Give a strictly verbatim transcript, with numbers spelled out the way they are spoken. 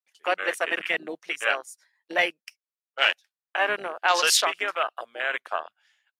God bless America and no place yeah. else. Like, right. I don't know. I was so shocked. Speaking about America,